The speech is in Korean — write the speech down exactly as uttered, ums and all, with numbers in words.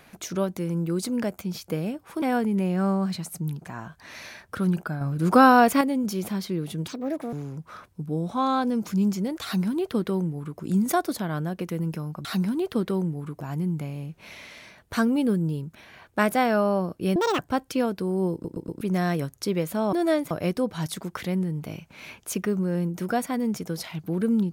줄어든 요즘 같은 시대에 훈사연이네요 하셨습니다. 그러니까요. 누가 사는지 사실 요즘 다 모르고 뭐 하는 분인지는 당연히 더더욱 모르고 인사도 잘 안 하게 되는 경우가 당연히 더더욱 모르고 많은데 박민호님 맞아요. 옛날 아파트여도 우리나 옆집에서 훈훈한 애도 봐주고 그랬는데 지금은 누가 사는지도 잘 모릅니다.